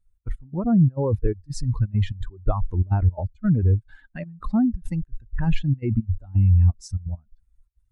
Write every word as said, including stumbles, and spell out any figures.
but from what I know of their disinclination to adopt the latter alternative, I am inclined to think that the passion may be dying out somewhat.